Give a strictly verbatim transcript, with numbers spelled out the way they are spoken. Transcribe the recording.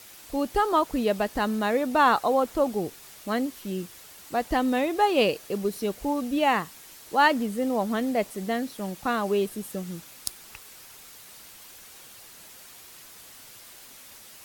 Kultamaku yɛ batamariba a ɔwɔ Togo wɔn fie. Batamariba yɛ abusuakuo bi a wɔagye dzin wɔ wɔn nnɛtedan sononko a wɔasisi ho.